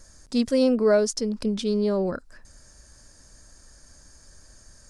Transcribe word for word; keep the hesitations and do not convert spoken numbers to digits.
Deeply engrossed in congenial work.